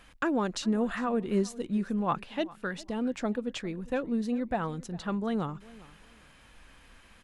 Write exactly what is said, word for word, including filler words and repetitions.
I want to know how it is that you can walk headfirst down the trunk of a tree without losing your balance and tumbling off.